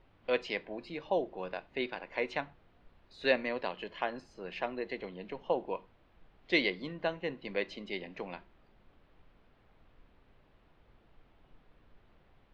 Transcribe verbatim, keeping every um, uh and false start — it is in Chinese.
而且不计后果的非法的开枪，虽然没有导致他人死伤的这种严重后果，这也应当认定为情节严重了。